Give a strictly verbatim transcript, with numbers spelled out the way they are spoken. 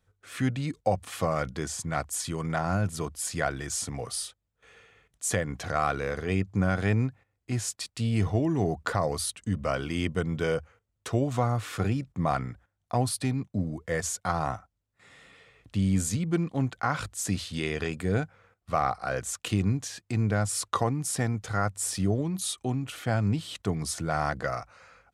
für die Opfer des Nationalsozialismus. Zentrale Rednerin ist die Holocaust-Überlebende Tova Friedman aus den U S A. Die siebenundachtzigjährige war als Kind in das Konzentrations- und Vernichtungslager